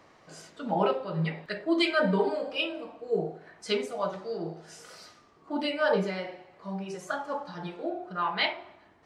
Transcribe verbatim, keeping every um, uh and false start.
좀 어렵거든요. 근데 코딩은 너무 게임 같고 재밌어가지고 코딩은 이제 거기 이제 스타트업 다니고 그 다음에